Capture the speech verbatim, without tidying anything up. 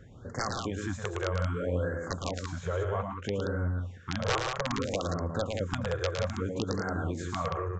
Det kanske finns historia med fantastiskt. Jag har ju varit... Jag har varit på en del. Jag träffade till och med en viss farbror